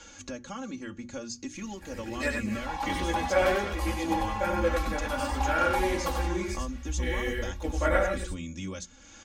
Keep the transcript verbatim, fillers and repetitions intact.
dichotomy here, because if you look at a lot of American um, there's a lot of back and forth between the U S